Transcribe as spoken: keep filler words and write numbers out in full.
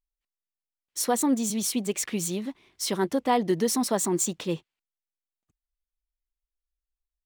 soixante-dix-huit suites exclusives, sur un total de deux cent soixante-six clés.